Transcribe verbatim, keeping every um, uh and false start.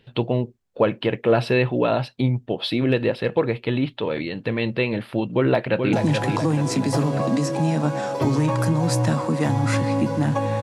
Tú con cualquier clase de jugadas imposibles de hacer, porque es que listo, evidentemente en el fútbol la creatividad. Клонится без робот, без гнева, улыбка на устах увянувших видна.